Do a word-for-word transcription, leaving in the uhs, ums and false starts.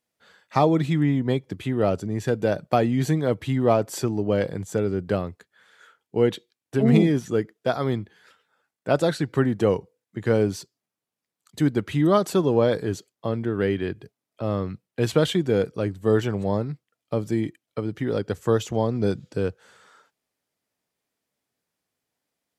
How would he remake the P-Rods? And he said that by using a P-Rod silhouette instead of the dunk, which to Ooh. me is like that. I mean, that's actually pretty dope because, dude, the P-Rod silhouette is underrated. Um, especially the like version one of the of the P-Rod, like the first one, the the